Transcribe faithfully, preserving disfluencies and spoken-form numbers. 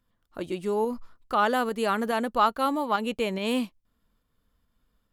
அய்யய்யோ, காலாவதி ஆனதான்னு பாக்காம வாங்கிட்டேனே.